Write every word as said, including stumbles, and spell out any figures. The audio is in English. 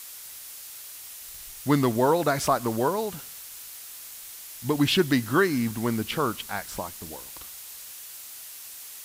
when the world acts like the world, but we should be grieved when the church acts like the world.